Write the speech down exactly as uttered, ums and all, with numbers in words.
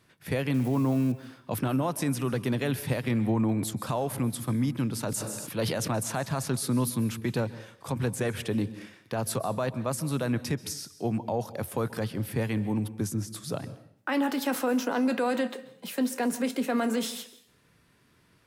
Ferienwohnungen auf einer Nordseeinsel oder generell Ferienwohnungen zu kaufen und zu vermieten und das als vielleicht erstmal als Zeithassel zu nutzen und später komplett selbstständig da zu arbeiten. Was sind so deine Tipps, um auch erfolgreich im Ferienwohnungsbusiness zu sein? Einen hatte ich ja vorhin schon angedeutet. Ich finde es ganz wichtig, wenn man sich